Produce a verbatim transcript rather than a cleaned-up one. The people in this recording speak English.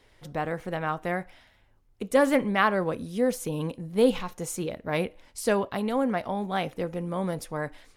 better for them out there. It doesn't matter what you're seeing. They have to see it, right? So I know in my own life, there have been moments where